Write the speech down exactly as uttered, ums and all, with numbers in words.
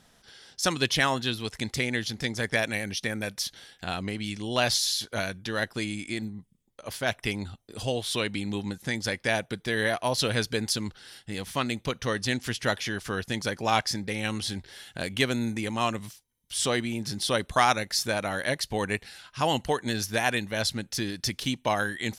some of the challenges with containers and things like that. And I understand that's uh, maybe less uh, directly in affecting whole soybean movement, things like that. But there also has been some you know, funding put towards infrastructure for things like locks and dams. And uh, given the amount of soybeans and soy products that are exported, how important is that investment to to keep our